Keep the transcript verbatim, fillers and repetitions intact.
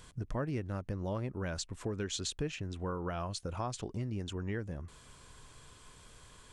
The party had not been long at rest before their suspicions were aroused that hostile Indians were near them.